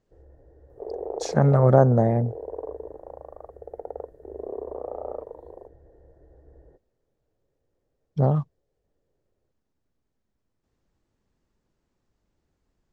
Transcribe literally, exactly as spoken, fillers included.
شالنا ورنا يعني. اه.